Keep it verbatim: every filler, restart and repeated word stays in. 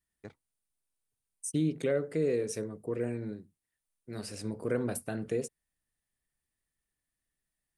Sí, claro que se me ocurren, no sé, se me ocurren bastantes.